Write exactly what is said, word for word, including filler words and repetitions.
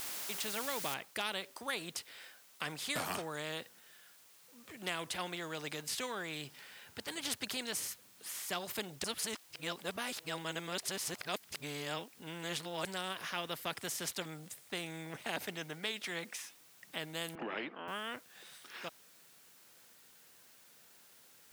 H is a robot. Got it. Great. I'm here uh-huh. for it. Now tell me a really good story. But then it just became this self-indulgent. There's not how the fuck the system thing happened in the Matrix. And then... Right. Uh,